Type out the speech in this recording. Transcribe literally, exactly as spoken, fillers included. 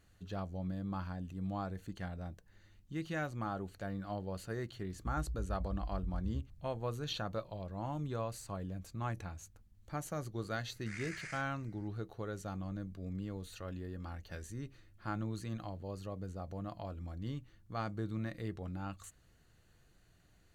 جوامع محلی معرفی کردند. یکی از معروف‌ترین آوازهای کریسمس به زبان آلمانی آواز شب آرام یا سایلنت نایت است. پس از گذشت یک قرن گروه کور زنان بومی استرالیای مرکزی هنوز این آواز را به زبان آلمانی و بدون عیب و نقص